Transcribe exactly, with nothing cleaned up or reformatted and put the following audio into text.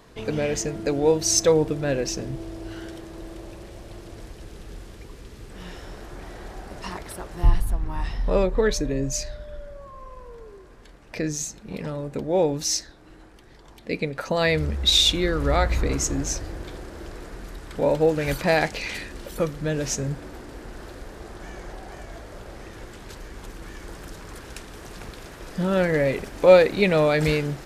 The medicine. The wolves stole the medicine. The pack's up there somewhere. Well, of course it is. Because, you know, the wolves, they can climb sheer rock faces while holding a pack of medicine. Alright, but, you know, I mean,